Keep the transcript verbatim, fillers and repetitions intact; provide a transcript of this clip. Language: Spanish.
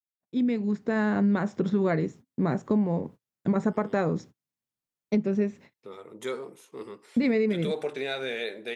y me gustan más otros lugares, más como más apartados. Entonces, Claro, yo ujú. Dime, dime, Yo tuve dime. oportunidad de de